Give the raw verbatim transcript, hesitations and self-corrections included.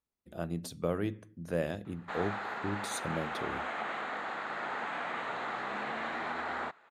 and is buried there in Oakwood Cemetery.